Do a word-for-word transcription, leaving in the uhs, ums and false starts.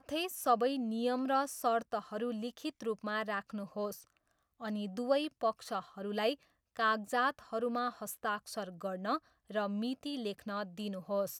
साथै सबै नियम र सर्तहरू लिखित रूपमा राख्नुहोस् अनि दुवै पक्षहरूलाई कागजातहरूमा हस्ताक्षर गर्न र मिति लेख्न दिनुहोस्।